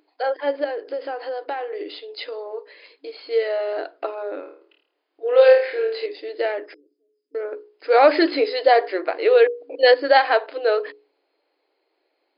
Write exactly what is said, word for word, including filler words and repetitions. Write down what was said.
当他在在向他的伴侣寻求一些呃，无论是情绪价值，是主要是情绪价值吧，因为现在现在还不能